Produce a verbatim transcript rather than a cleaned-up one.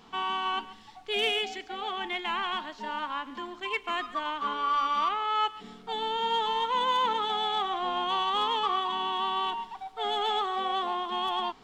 تشكون لها شعب دوخي فالذهب